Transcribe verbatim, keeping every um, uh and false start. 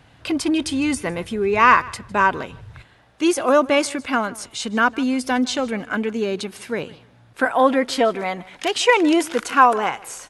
Continue to use them if you react badly. These oil-based repellents should not be used on children under the age of three. For older children, make sure and use the towelettes.